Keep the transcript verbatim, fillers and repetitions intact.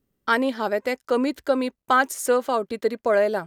आनी हांवें तें कमीत कमी पांच स फावटीं तरी पळयलां.